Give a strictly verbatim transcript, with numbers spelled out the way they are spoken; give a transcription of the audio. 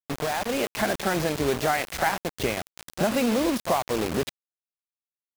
gravity, it kind of turns into a giant traffic jam. Nothing moves properly. The